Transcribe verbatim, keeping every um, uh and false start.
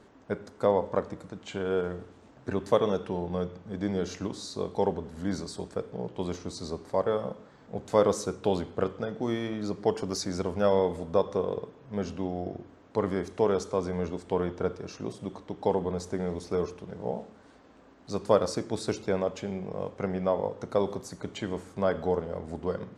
Е такава практиката, че при отварянето на единия шлюз корабът влиза съответно, този шлюз се затваря, отваря се този пред него и започва да се изравнява водата между първия и втория стази, между втория и третия шлюз, докато кораба не стигне до следващото ниво. Затваря се и по същия начин преминава, така докато се качи в най-горния водоем.